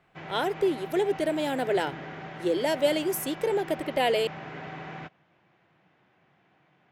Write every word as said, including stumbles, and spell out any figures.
ஆர்த்தி இவ்வளவு திறமையானவளா? எல்லா வேலையும் சீக்கிரமா கத்துக்கிட்டாளே!